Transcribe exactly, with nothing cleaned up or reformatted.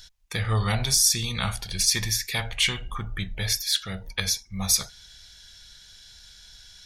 The horrendous scene after the city's capture could be best described as massacre.